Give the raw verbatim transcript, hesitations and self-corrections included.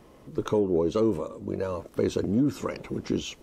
the Cold War is over. We now face a new threat, which is